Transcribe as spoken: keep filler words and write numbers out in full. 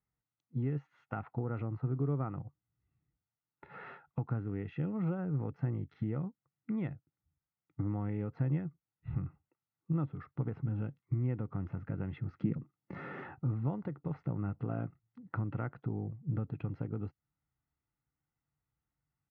jest stawką rażąco wygórowaną. Okazuje się, że w ocenie K I O nie. W mojej ocenie, hm, no cóż, powiedzmy, że nie do końca zgadzam się z K I O. Wątek powstał na tle kontraktu dotyczącego